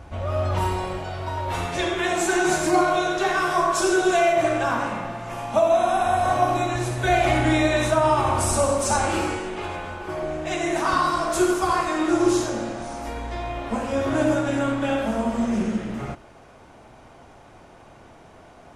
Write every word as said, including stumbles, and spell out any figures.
When you're living in a memory.